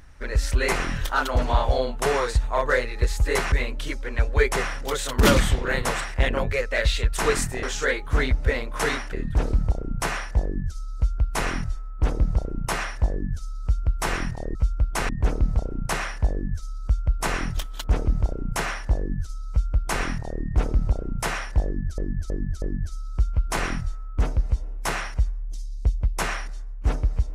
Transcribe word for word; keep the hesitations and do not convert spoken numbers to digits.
It's slick. I know my own boys are ready to stick in, keeping it wicked with some real sureños, and don't get that shit twisted. Straight creeping, creeping.